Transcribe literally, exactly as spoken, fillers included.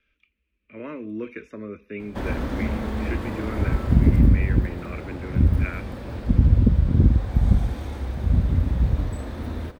I want to look at some of the things that we should be doing that we may or may not have been doing in the past.